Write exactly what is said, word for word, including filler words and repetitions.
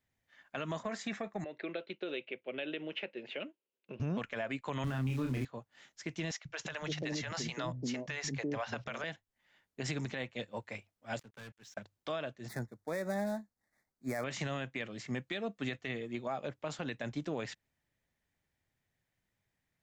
A lo mejor sí fue como que un ratito de que ponerle mucha atención, uh-huh. porque la vi con un amigo y me dijo, es que tienes que prestarle mucha atención o si no, sientes que te vas a perder. Yo sí que me creí que, ok, voy a tratar de prestar toda la atención que pueda y a ver si no me pierdo. Y si me pierdo, pues ya te digo, a ver, pásale tantito o es.